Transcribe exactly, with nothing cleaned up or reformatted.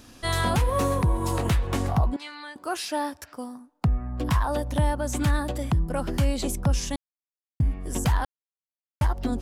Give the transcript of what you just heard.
Обніми кошатко, але треба знати про хижість кошеня.